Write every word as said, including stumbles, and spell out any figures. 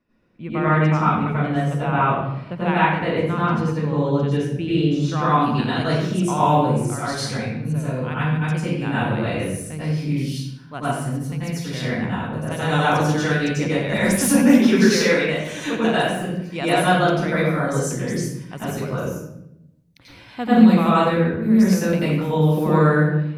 You've already taught me from this about the fact that it's not just a goal of just being strong, you know, like he's always our strength. And so I'm, I'm taking that away as a huge lesson. So thanks for sharing that with us. I know that was a journey to get there, so thank you for sharing it with us. And yes, I'd love to pray for our listeners as we close. Heavenly Father, we are so thankful for